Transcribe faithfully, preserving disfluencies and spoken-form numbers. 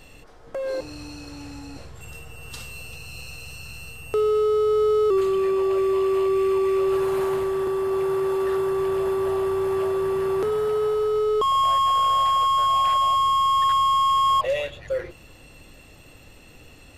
thirty.